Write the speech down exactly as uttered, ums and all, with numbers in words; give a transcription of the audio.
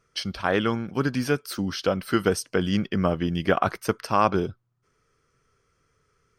Teilung wurde dieser Zustand für West-Berlin immer weniger akzeptabel.